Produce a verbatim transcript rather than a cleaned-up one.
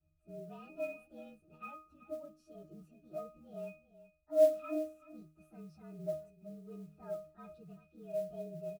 So I ran downstairs and out through the woodshed into the open air. Oh, how sweet the sunshine looked and the wind felt after that fear and danger.